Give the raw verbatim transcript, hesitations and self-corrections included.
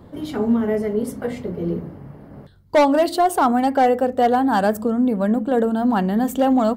ती शाहू महाराजांनी स्पष्ट केली। काँग्रेसच्या सामान्य कार्यकर्त्याला नाराज करून निवडणूक लढवणं मान्य नसल्यामुळे